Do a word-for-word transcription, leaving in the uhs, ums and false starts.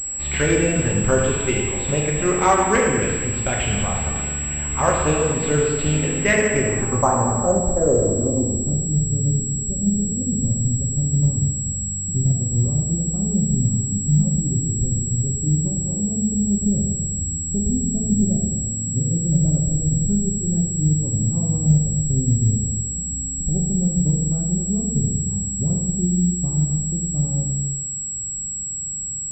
Trade-ins and purchased vehicles make it through our rigorous inspection process. Our sales and service team is dedicated to providing unparalleled levels of customer service to answer any questions that come to mind. We have a variety of financing options to help you with your purchase of this vehicle or one similar to it. So please come in today. There isn't a better place to purchase your next vehicle than our lineup of premium vehicles. Folsom Lake Volkswagen is located at one two five six five